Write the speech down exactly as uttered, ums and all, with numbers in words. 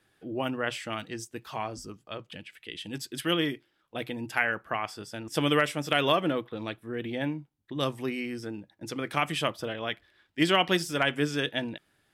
one restaurant is the cause of, of gentrification. It's it's really like an entire process. And some of the restaurants that I love in Oakland, like Viridian, Lovely's, and, and some of the coffee shops that I like, these are all places that I visit, and